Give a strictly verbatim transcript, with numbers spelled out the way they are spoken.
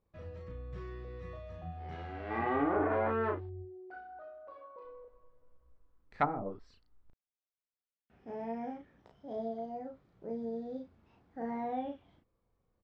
Cows. One, two, three, four.